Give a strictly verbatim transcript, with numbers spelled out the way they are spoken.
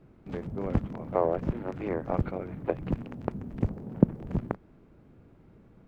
Maybe going tomorrow. Oh, I see. I'm here. I'll call you. Thank you.